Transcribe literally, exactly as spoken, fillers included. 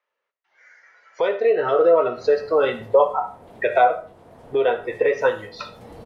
Fue entrenador de baloncesto en Doha, Qatar, durante tres años.